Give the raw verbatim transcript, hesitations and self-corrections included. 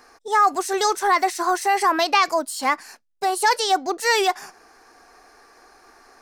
要不是溜出来的时候身上没带够钱，本小姐也不至于。